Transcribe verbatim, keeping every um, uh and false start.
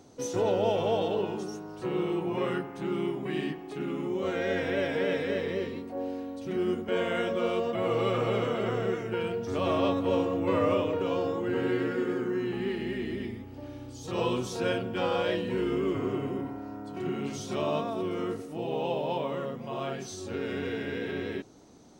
Souls to work, to weep, to wake, to bear the burdens of a world a-weary. So send I you to suffer for my sake.